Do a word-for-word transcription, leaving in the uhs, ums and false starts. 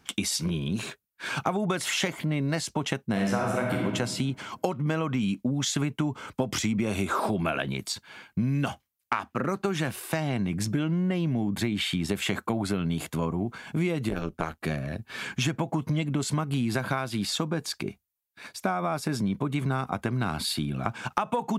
i sníh a vůbec všechny nespočetné zázraky počasí od melodií Úsvitu po příběhy chumelenic. No, a protože Fénix byl nejmoudřejší ze všech kouzelných tvorů, věděl také, že pokud někdo s magií zachází sobecky, stává se z ní podivná a temná síla a pokud